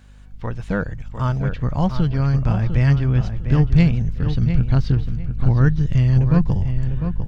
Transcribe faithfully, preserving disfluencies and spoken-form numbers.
for the third, for on the which third. we're also on joined by banjoist Bill Payne for some percussive chords and a vocal. And a vocal.